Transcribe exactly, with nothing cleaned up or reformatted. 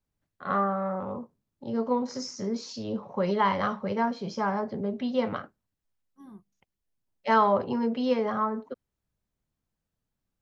啊、一个公司实习回来，然后回到学校要准备毕业嘛，嗯要因为毕业然后